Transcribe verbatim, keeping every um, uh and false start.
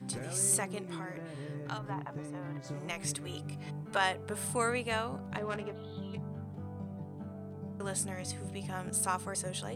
to the second part of that episode next week. But before we go, I want to give listeners who've become software socialites